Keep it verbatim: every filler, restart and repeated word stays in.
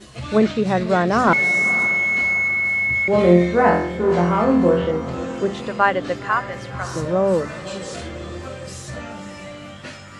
When she had run up, the woman swept through the holly bushes, which divided the coppice from the road.